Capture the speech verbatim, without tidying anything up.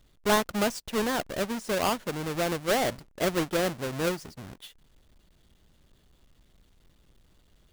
Black must turn up every so often in a run of red. Every gambler knows as much.